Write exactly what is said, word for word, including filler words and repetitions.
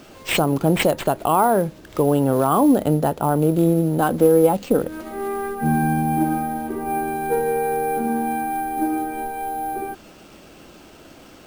some concepts that are going around and that are maybe not very accurate.